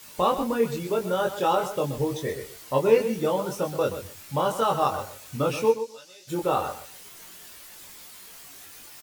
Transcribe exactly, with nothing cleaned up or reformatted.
પાપમય જીવનના ચાર સ્તંભો છે અવૈધ યૌન સંબંધ, માંસાહાર, નશો અને જુગાર.